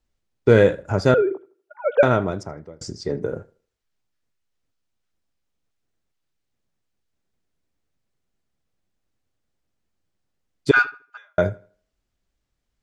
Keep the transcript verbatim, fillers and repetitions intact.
对，好像还蛮长一段时间的。就